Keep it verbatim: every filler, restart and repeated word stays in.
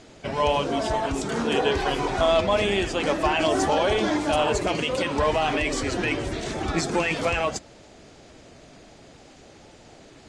Overall, it'd be something completely different. Uh, money is like a vinyl toy. Uh, this company, Kid Robot, makes these big, these blank vinyl toys.